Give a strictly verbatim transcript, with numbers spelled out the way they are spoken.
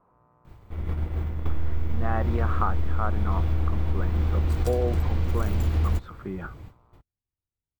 Nadia had had enough complaints of all complaints from Sofia.